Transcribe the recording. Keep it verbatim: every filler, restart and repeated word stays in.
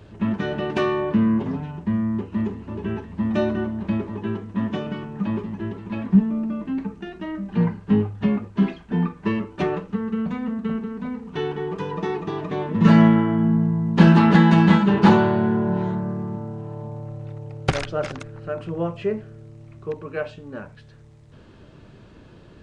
Lesson. Thanks for watching. Go progressing next.